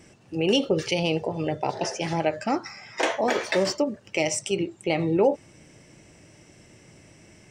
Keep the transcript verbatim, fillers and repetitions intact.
Mini कुलचे हैं, इनको हमने वापस यहाँ रखा। और दोस्तों गैस की फ्लेम लो